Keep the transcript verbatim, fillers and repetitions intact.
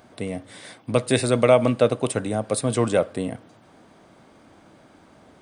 हैं। बच्चे से जब बड़ा बनता है तो कुछ हड्डियाँ आपस में जुड़ जाती हैं।